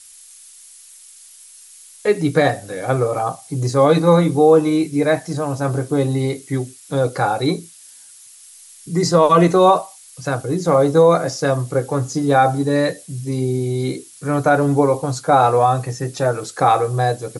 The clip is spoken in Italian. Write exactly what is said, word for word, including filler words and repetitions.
E dipende. Allora, di solito i voli diretti sono sempre quelli più eh, cari. Di solito, sempre di solito, è sempre consigliabile di prenotare un volo con scalo, anche se c'è lo scalo in mezzo che